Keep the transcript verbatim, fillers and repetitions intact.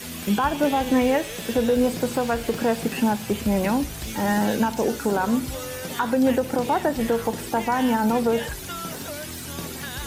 Bardzo ważne jest, żeby nie stosować supresji przy nadciśnieniu, na to uczulam, aby nie doprowadzać do powstawania nowych